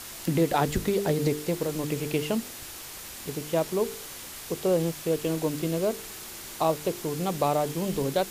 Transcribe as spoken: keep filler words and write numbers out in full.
Date आ चुकी है। आइए देखते हैं पूरा नोटिफिकेशन। ये देखिए आप लोग, उत्तर दक्षिण सेवा चयन गोमती नगर, आवश्यक सूचना बारह जून दो हज़ार